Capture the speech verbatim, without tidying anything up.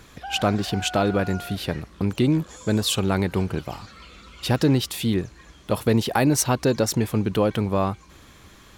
stand ich im Stall bei den Viechern und ging, wenn es schon lange dunkel war. Ich hatte nicht viel, doch wenn ich eines hatte, das mir von Bedeutung war,